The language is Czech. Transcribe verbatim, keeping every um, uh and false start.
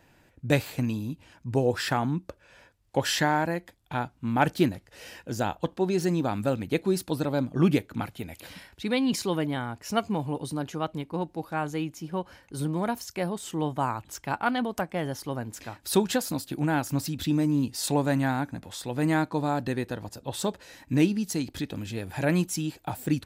Bechný, Beauchamp, Košárek a Martinek. Za odpovězení vám velmi děkuji, s pozdravem Luděk Martinek. Příjmení Sloveňák snad mohlo označovat někoho pocházejícího z moravského Slovácka, anebo také ze Slovenska. V současnosti u nás nosí příjmení Sloveňák nebo Sloveňáková dvacet devět osob, nejvíce jich přitom žije v Hranicích a Frýdku